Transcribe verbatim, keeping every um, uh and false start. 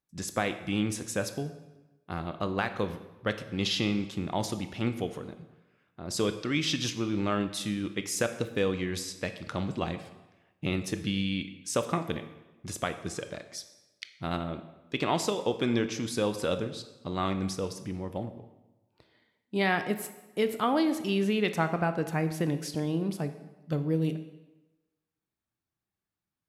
despite being successful, uh, a lack of recognition can also be painful for them. Uh, so a three should just really learn to accept the failures that can come with life and to be self-confident despite the setbacks. Uh, they can also open their true selves to others, allowing themselves to be more vulnerable. Yeah, it's it's always easy to talk about the types in extremes, like the really